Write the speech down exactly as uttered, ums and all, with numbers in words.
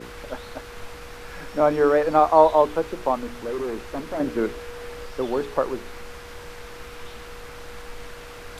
No, and you're right, and I'll, I'll touch upon this later. Sometimes the, the worst part was